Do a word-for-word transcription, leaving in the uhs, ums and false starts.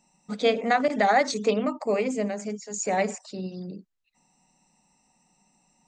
Porque, na verdade, tem uma coisa nas redes sociais que